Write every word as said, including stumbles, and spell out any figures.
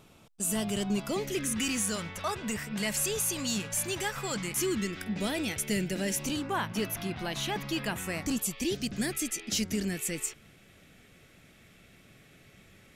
Загородный комплекс «Горизонт». Отдых для всей семьи. Снегоходы, тюбинг, баня, стендовая стрельба, детские площадки, кафе. тридцать три пятнадцать четырнадцать.